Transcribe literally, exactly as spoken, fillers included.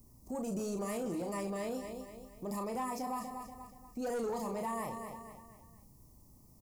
พูดดีๆไหมหรือยังไงไหมมันทำไม่ได้ใช่ปะพี่ได้รู้ว่าทำไม่ได้